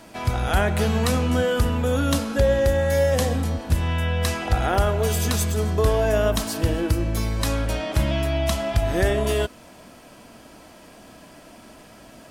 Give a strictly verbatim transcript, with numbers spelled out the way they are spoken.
I can remember then I was just a boy of ten, hanging